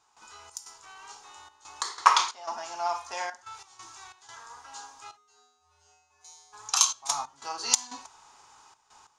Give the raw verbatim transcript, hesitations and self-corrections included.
Tail hanging off there. Wow, goes in.